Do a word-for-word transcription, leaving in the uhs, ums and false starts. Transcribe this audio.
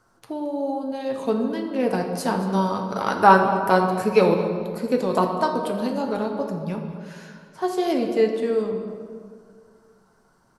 폰을 걷는 게 낫지 않나. 아, 난, 난 그게, 어- 그게 더 낫다고 좀 생각을 하거든요. 사실 이제 좀